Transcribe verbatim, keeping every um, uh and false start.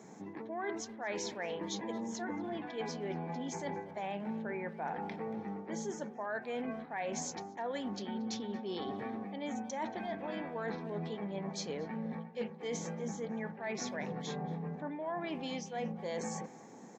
For its price range, it certainly gives you a decent bang for your buck. This is a bargain-priced L E D T V and is definitely worth looking into if this is in your price range. For more reviews like this,